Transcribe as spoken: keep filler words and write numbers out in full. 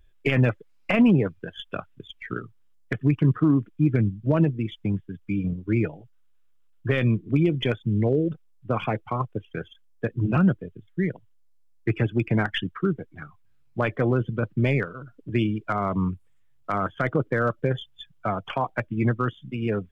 And if any of this stuff is true, if we can prove even one of these things as being real, then we have just nulled the hypothesis that none of it is real, because we can actually prove it now. Like Elizabeth Mayer, the um, uh, psychotherapist uh, taught at the University of